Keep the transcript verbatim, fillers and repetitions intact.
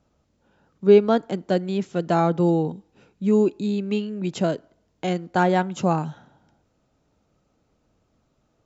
Raymond Anthony Fernando Eu Yee Ming Richard and Tanya Chua